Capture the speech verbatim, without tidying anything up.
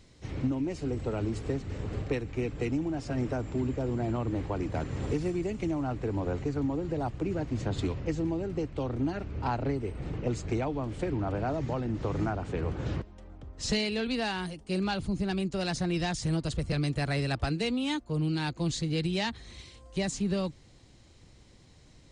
Només electoralistes perquè tenim una sanitat pública d'una enorme qualitat. És evident que hi ha un altre model, que és el model de la privatització. És el model de tornar arrere. Els que ja ho van fer una vegada volen tornar a fer-ho. Se le olvida que el mal funcionamiento de la sanidad se nota especialmente a raíz de la pandemia, con una consellería que ha sido